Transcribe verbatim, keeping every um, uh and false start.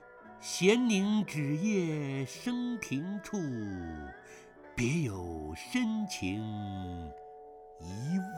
闲宁止业生平处，别有深情一